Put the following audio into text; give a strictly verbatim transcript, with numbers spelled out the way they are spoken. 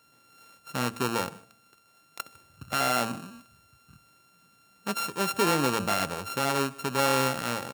Thank you, Lord. Um, let's, let's get into the Bible, shall we, today? Uh,